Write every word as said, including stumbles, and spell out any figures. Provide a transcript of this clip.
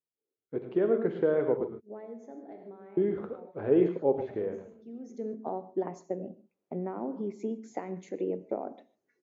It came while some admired him of his others accused him of blasphemy, and now he seeks sanctuary abroad.